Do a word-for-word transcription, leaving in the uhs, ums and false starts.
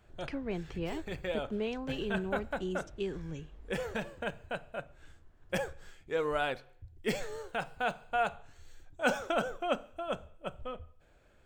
Carinthia, yeah. But mainly in northeast Italy. Yeah, right.